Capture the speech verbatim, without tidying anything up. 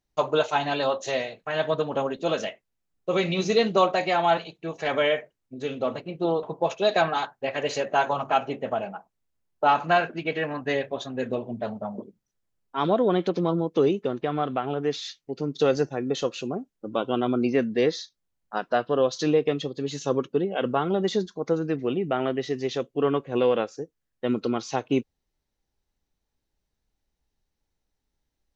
সবগুলা ফাইনালে হচ্ছে ফাইনাল পর্যন্ত মোটামুটি চলে যায়। তবে নিউজিল্যান্ড দলটাকে আমার একটু ফেভারিট, নিউজিল্যান্ড দলটা, কিন্তু খুব কষ্ট হয় কারণ দেখা যায় সে তার কোনো কাপ জিততে পারে না। তো আপনার ক্রিকেটের মধ্যে পছন্দের দল কোনটা মোটামুটি? আমারও অনেকটা তোমার মতোই, কারণ কি আমার বাংলাদেশ প্রথম চয়েসে থাকবে সবসময়, বা- কারণ আমার নিজের দেশ। আর তারপর অস্ট্রেলিয়াকে আমি সবচেয়ে বেশি সাপোর্ট করি। আর বাংলাদেশের কথা যদি বলি, বাংলাদেশে যেসব পুরনো খেলোয়াড় আছে, যেমন তোমার সাকিব,